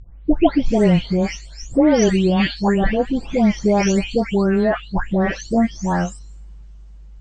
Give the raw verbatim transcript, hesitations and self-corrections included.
Estas diferencias se deberían a la resistencia de este pueblo a ser pensado.